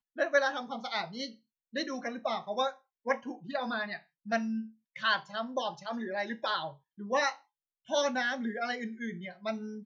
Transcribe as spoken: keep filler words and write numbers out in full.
เวลาทำความสะอาดนี่ได้ดูกันหรือเปล่าเขาว่าวัตถุที่เอามาเนี่ยมันขาดช้ำบอบช้ำหรืออะไรหรือเปล่าหรือว่าท่อน้ำหรืออะไรอื่นๆเนี่ยมัน